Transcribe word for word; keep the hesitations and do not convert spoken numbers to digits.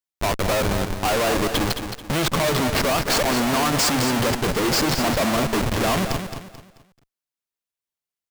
talk about and highlight, which is used cars and trucks on a non-season adjusted basis, month on month, they jumped.